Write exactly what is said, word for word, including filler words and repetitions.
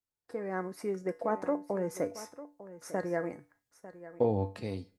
que veamos si es de cuatro o de seis. Estaría bien. Ok.